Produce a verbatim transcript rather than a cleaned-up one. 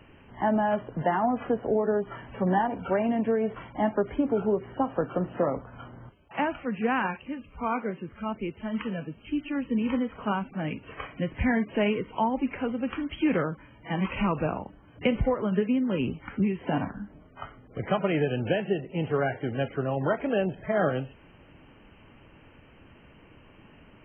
M S, balance disorders, traumatic brain injuries, and for people who have suffered from stroke. As for Jack, his progress has caught the attention of his teachers and even his classmates. And his parents say it's all because of a computer and a cowbell. In Portland, Vivian Lee, News Center. The company that invented interactive metronome recommends parents